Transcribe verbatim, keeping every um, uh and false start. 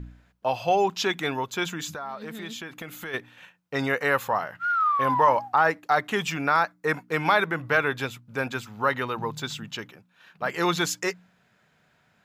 a whole chicken rotisserie style, mm-hmm. if your shit can fit in your air fryer. And bro, I, I kid you not, it it might have been better just than just regular rotisserie chicken. Like it was just it.